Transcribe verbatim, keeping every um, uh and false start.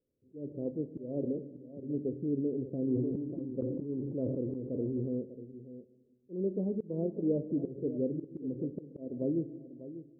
کیا چھاپوں کی آڑ میں یہ کشمیر میں انسانی حقوق کی اصلاح کر رہی ہیں. انہوں نے کہا کہ باہر ریاستی دہشت گردی کی مسلسل کارروائیوں